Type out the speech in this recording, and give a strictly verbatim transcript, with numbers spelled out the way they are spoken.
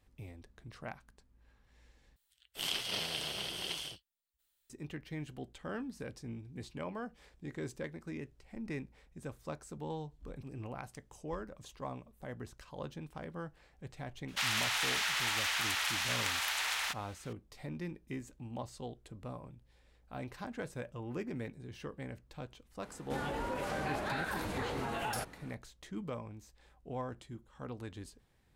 and contract. Interchangeable terms, that's a misnomer, because technically a tendon is a flexible but inelastic cord of strong fibrous collagen fiber attaching muscle directly to bone. Uh, so tendon is muscle to bone. Uh, in contrast, a ligament is a short man of touch, flexible fibrous connective tissue that connects to bones or to cartilages.